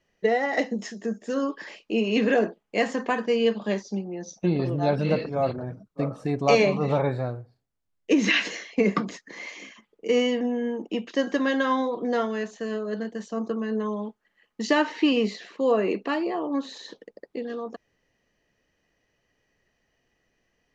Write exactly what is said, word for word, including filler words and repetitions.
É, tu, tu, tu, e, e pronto, essa parte aí aborrece-me imenso, na Sim, as mulheres ainda verdade. pior, né? Tem que sair de lá É, todas arranjadas. exatamente. Hum, e portanto também não, não, essa a natação também não. Já fiz, foi, pá, e há uns, ainda não